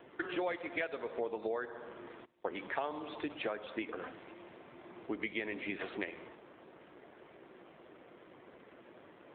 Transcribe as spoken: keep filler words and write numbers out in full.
joy together before the Lord, for he comes to judge the earth. We begin in Jesus' name.